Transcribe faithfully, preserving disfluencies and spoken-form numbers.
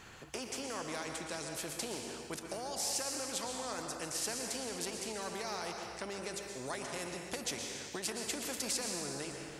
eighteen R B I in two thousand fifteen, with all seven of his home runs and seventeen of his eighteen R B I coming against right-handed pitching, where he's hitting two fifty-seven with an eight